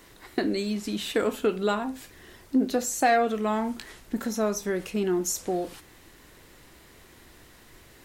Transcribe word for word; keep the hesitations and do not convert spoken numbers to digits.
an easy, sheltered life and just sailed along because I was very keen on sport.